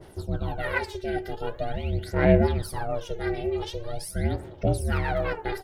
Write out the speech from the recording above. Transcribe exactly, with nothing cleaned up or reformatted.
بنابر هرچی که اعتقاد داریم خریدن و سوار شدن این ماشین‌های صفر جز ضرر و بدبختی